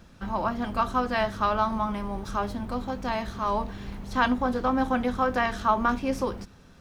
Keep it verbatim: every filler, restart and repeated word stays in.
เพราะว่าฉันก็เข้าใจเขาลองมองในมุมเขาฉันก็เข้าใจเขาฉันควรจะต้องเป็นคนที่เข้าใจเขามากที่สุด